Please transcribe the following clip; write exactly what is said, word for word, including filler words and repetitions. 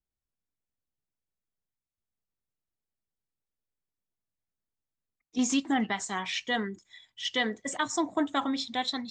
Die sieht man besser, stimmt, stimmt. Ist auch so ein Grund, warum ich in Deutschland